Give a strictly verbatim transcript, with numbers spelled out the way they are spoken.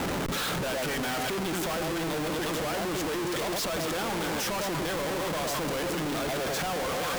that came after me. Five-ring Olympic flag was waved upside down and trucked narrow across the way from the Eiffel Tower.